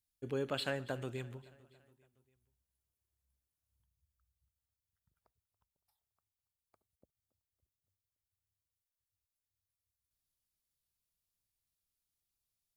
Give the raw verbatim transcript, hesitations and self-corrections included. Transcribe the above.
¿Qué puede pasar en tanto tiempo?